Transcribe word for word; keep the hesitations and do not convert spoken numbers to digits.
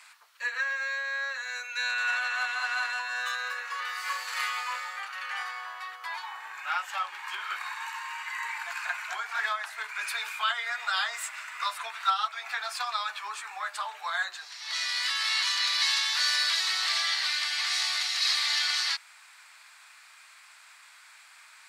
That's how we do it. Muito legal, isso foi Between Fire and Ice, nosso convidado internacional de hoje, Mortal Guardian.